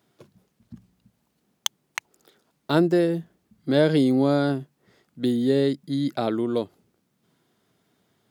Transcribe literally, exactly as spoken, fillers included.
Ande meriwa beye i alulɔ.